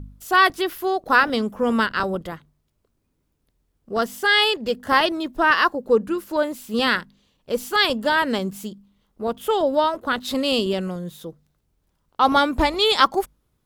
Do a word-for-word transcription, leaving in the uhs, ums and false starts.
Sagyefo Kwame Nkrumah awoda. Wɔsan de kae nipa akokodurufo nsia a esan Ghana nti wɔtoo wɔn kwa kyenee ye no nso. Ɔmampani Akufo